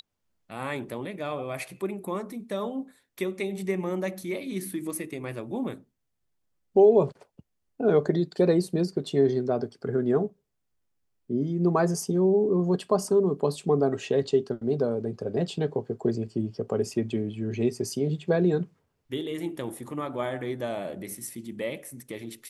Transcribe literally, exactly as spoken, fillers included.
Ah, então legal. Eu acho que por enquanto, então, o que eu tenho de demanda aqui é isso. E você tem mais alguma? Boa! Ah, eu acredito que era isso mesmo que eu tinha agendado aqui para reunião. E no mais, assim, eu, eu vou te passando. Eu posso te mandar no chat aí também da, da intranet, né? Qualquer coisinha que, que aparecer de, de urgência, assim, a gente vai alinhando. Beleza, então. Fico no aguardo aí da, desses feedbacks que a gente